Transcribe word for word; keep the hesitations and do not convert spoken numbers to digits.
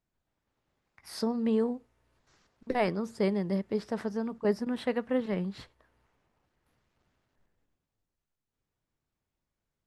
Sumiu. Bem, não sei, né? De repente tá fazendo coisa e não chega pra gente.